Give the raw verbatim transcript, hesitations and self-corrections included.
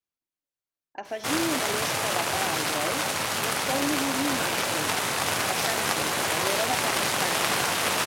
Afegiu una llesca de pa al bol i deixeu-lo bullir una estona, passant-hi la caldera de carn escalfada.